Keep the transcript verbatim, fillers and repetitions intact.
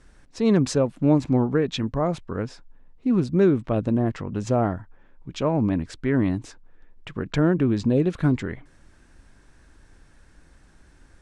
Seeing himself once more rich and prosperous, he was moved by the natural desire, which all men experience, to return to his native country.